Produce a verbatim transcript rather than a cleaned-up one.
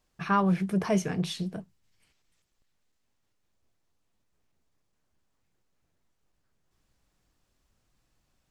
哈，我是不太喜欢吃的。